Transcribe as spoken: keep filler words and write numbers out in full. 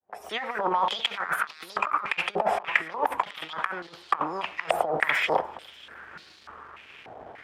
L'acció volumètrica de la ceràmica a partir de fragments que permeten d'obtenir el seu perfil.